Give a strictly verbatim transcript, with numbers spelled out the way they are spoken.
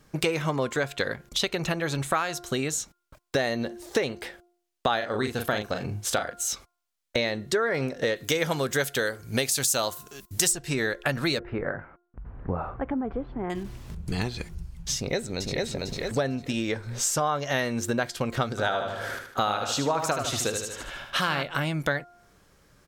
Gay Homo Drifter. Chicken tenders and fries, please. Then Think by Aretha Franklin starts. And during it, Gay Homo Drifter makes herself disappear and reappear. Whoa. Like a magician. Magic. She is a magician. She is a magician. When the song ends, the next one comes out. Uh, she walks out and she says, "Hi, I am Bert."